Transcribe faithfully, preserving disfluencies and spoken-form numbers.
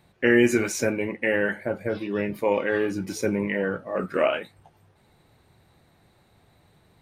Areas of ascending air have heavy rainfall, areas of descending air are dry.